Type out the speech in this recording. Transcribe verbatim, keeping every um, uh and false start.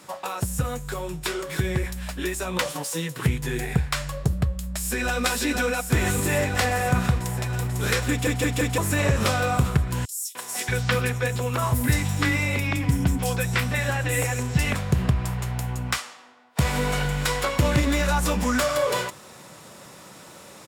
À cinquante degrés, les amorces vont s'hybrider. C'est la magie de la P C R. Répliquer sans erreur. Si que se répète, on amplifie pour détecter l'A D N type. Polymérase au boulot.